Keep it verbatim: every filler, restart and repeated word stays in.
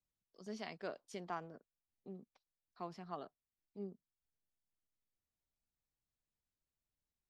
我再想一个简单的。嗯，好，我想好了。嗯，